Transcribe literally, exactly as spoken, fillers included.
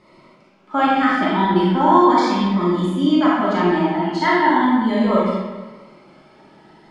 پایتخت آمریکا، واشنگتن دی سی و پاجامه در شهر آن نیویورک